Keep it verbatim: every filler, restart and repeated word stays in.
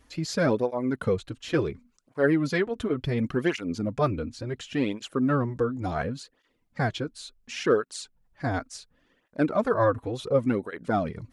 he sailed along the coast of Chile, where he was able to obtain provisions in abundance in exchange for Nuremberg knives, hatchets, shirts, hats, and other articles of no great value.